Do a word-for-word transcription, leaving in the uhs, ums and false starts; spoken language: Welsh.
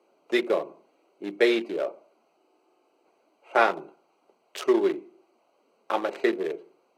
ddigon, i beidio, rhan, trwy, am y llyfr,